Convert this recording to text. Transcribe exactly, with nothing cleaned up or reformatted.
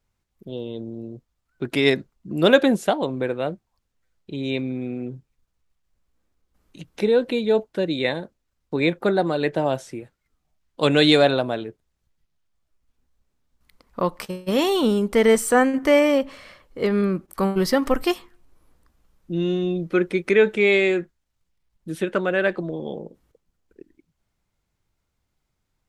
Em, porque no lo he pensado, en verdad. Y, em, y creo que yo optaría por ir con la maleta vacía o no llevar la maleta. Ok, interesante em, conclusión. ¿Por qué? Mm, porque creo que, de cierta manera, como